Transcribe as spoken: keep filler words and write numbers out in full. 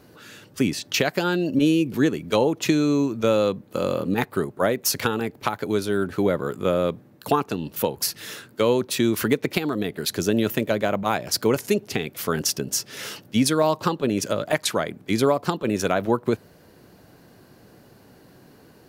Please check on me. Really, go to the uh, Mac group, right? Sekonic, Pocket Wizard, whoever, the Quantum folks. Go to, forget the camera makers, because then you'll think I got a bias. Go to Think Tank, for instance. These are all companies, uh, X-Rite, these are all companies that I've worked with